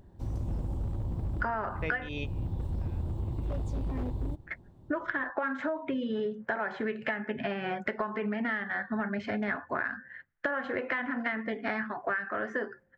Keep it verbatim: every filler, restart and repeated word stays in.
ก็ก็ลูกค้ากวางโชคดีตลอดชีวิตการเป็นแอร์แต่กวางเป็นไม่นานนะเพราะมันไม่ใช่แนวกวางตลอดชีวิตการทำงานเป็นแอร์ของกวางก็รู้สึก